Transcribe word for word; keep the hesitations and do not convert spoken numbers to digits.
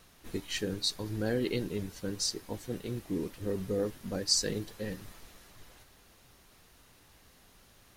Depictions of Mary in infancy often include her birth by Saint Anne.